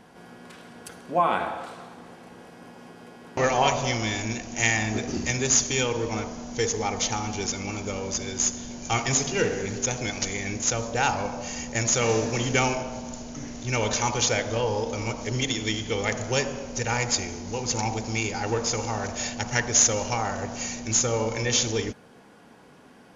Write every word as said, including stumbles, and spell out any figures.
Why? We're all human, and in this field we're going to face a lot of challenges, and one of those is um, insecurity, definitely, and self-doubt. And so when you don't, you know, accomplish that goal, immediately you go like, what did I do? What was wrong with me? I worked so hard, I practiced so hard. And so initially